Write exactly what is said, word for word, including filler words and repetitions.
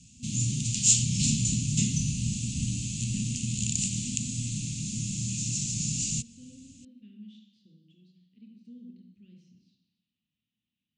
famished soldiers at exorbitant prices.